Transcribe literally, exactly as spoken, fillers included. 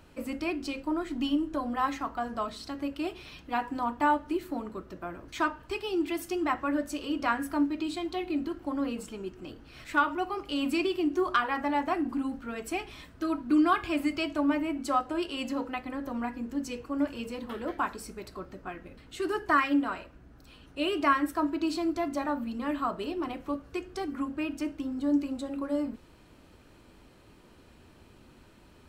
Visited যে কোনো দিন তোমরা সকাল দশটা থেকে রাত নটা অবধি ফোন করতে পারো। সব থেকে ইন্টারেস্টিং ব্যাপার হচ্ছে এই ডান্স কম্পিটিশনটার কিন্তু কোনো এজ লিমিট নেই, সব রকম এজেরই কিন্তু আলাদা আলাদা গ্রুপ রয়েছে। তো ডু নট হেজিটেট, তোমাদের যতই এজ হোক না কেন তোমরা কিন্তু যে কোনো এজের হলেও পার্টিসিপেট করতে পারবে। শুধু তাই নয়, এই ডান্স কম্পিটিশনটার যারা উইনার হবে, মানে প্রত্যেকটা গ্রুপের যে তিনজন তিনজন করে